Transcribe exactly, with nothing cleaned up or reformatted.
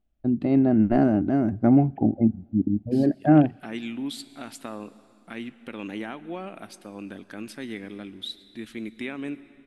antena, nada, nada. Estamos con ah, Hay luz hasta, hay, perdón, hay agua hasta donde alcanza a llegar la luz. Definitivamente